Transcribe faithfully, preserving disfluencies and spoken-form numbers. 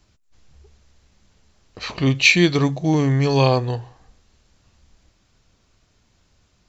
включи другую милану